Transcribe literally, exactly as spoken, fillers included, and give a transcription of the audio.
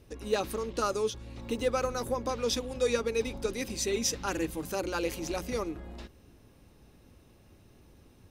y afrontados que llevaron a Juan Pablo segundo y a Benedicto dieciséis a reforzar la legislación.